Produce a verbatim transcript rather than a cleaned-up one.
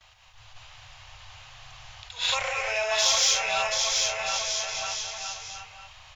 Тупорылая машина.